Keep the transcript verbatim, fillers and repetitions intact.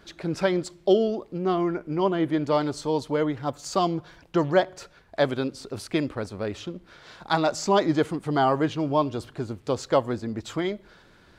which contains all known non-avian dinosaurs where we have some direct evidence of skin preservation, and that's slightly different from our original one just because of discoveries in between.